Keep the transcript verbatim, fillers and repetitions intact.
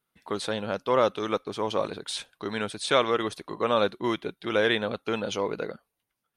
Sain ühe toreda üllatuse osaliseks, kui minu sotsiaalvõrgustiku kanaleid ujutati üle erinevate õnnesoovidega.